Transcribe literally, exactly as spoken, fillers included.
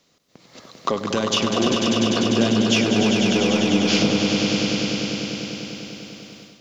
Когда чего ты никогда ничего не говоришь.